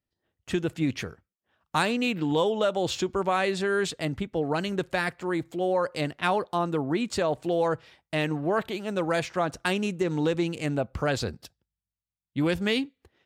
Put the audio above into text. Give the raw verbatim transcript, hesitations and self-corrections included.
to the future. I need low-level supervisors and people running the factory floor and out on the retail floor and working in the restaurants. I need them living in the present. You with me?